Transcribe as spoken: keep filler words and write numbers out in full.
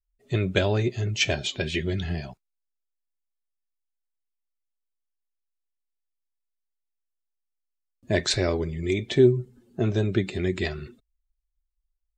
in belly and chest as you inhale. Exhale when you need to, and then begin again.